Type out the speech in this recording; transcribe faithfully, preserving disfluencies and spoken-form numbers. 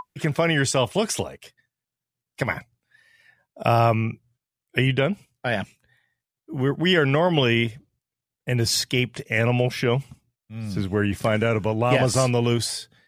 making fun of yourself looks like. Come on. Um, are you done? I am. We're, we are normally an escaped animal show. Mm. This is where you find out about llamas yes. on the loose.